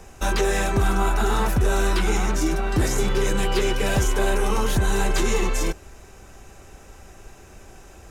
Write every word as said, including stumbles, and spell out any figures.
Молодая мама авто летит, на стекле наклейка «Осторожно, дети».